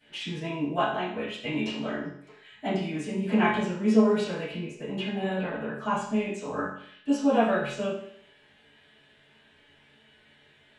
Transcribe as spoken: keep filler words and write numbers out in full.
choosing what language they need to learn and use. And you can act as a resource, or they can use the internet or their classmates or just whatever. So